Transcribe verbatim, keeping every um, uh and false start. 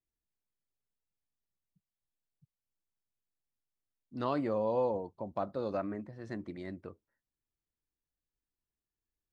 No, yo comparto totalmente ese sentimiento.